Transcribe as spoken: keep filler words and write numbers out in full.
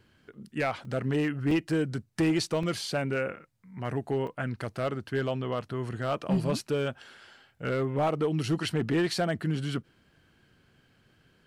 Ja, daarmee weten de tegenstanders, zijn de Marokko en Qatar, de twee landen waar het over gaat, alvast uh, uh, waar de onderzoekers mee bezig zijn en kunnen ze dus op